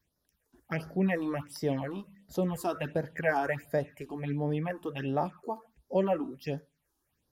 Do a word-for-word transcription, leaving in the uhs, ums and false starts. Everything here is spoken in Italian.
Alcune animazioni sono usate per creare effetti come il movimento dell'acqua o la luce.